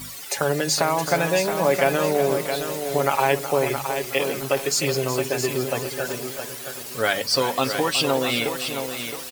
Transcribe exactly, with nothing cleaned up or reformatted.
tournament style kind of thing. Like I know, like I know when I played, it, like the season always ended with like a tournament. Right. So unfortunately,